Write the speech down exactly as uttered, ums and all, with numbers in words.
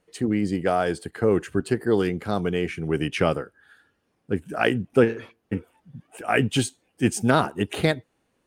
two easy guys to coach, particularly in combination with each other. Like I, like I just, it's not. It can't